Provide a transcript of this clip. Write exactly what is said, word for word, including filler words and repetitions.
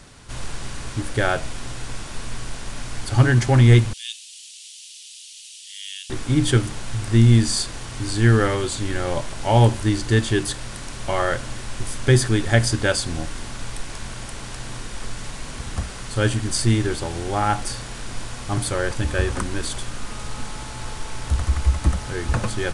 You've got, it's one hundred twenty-eight bit. Each of these zeros, you know, all of these digits are basically hexadecimal. So as you can see, there's a lot. I'm sorry, I think I even missed. There you go. So you have